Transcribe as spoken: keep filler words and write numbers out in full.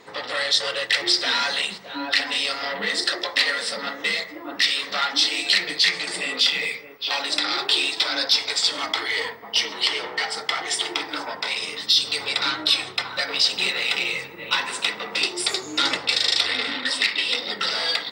So that come styling. Honey on my wrist, couple carrots on my neck. G by G, keep the chickens in check. All these car keys, drive the chickens to my crib. True Hill, got somebody sleeping on my bed. She give me I Q, that means she get ahead. I just give a beats, I don't give a